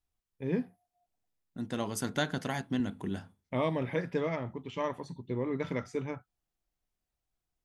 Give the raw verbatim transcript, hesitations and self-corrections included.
ايه. انت لو غسلتها كانت راحت منك كلها. اه ما لحقت بقى، ما كنتش اعرف اصلا، كنت بقول لك داخل اغسلها.